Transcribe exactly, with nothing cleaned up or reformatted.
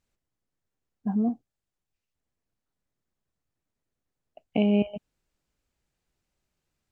فاهمة؟ آه